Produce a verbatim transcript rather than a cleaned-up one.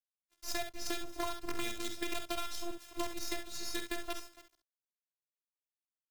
sete zero quatro mil de filha traço novecentos e setenta